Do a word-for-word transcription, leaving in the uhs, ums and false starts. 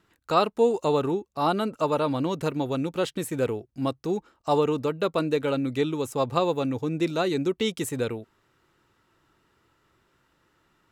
Karpov ಅವರು ಆನಂದ್ ಅವರ ಮನೋಧರ್ಮವನ್ನು ಪ್ರಶ್ನಿಸಿದರು ಮತ್ತು ಅವರು ದೊಡ್ಡ ಪಂದ್ಯಗಳನ್ನು ಗೆಲ್ಲುವ ಸ್ವಭಾವವನ್ನು ಹೊಂದಿಲ್ಲ ಎಂದು ಟೀಕಿಸಿದರು.